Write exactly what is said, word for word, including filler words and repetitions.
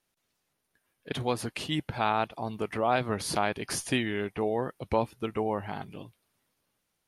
It was a keypad on the driver's side exterior door above the door handle.